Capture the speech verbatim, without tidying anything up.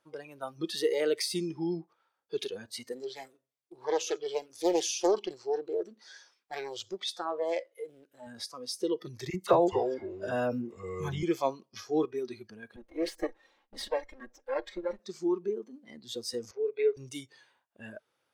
brengen, dan moeten ze eigenlijk zien hoe het eruit ziet. En er zijn, er zijn vele soorten voorbeelden. Maar in ons boek staan wij, in, uh, staan wij stil op een drietal um, manieren van voorbeelden gebruiken. Het eerste is werken met uitgewerkte voorbeelden. Hè. Dus dat zijn voorbeelden die uh,